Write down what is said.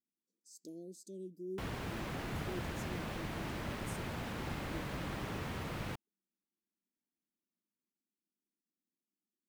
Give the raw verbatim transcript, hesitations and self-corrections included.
star-studded group.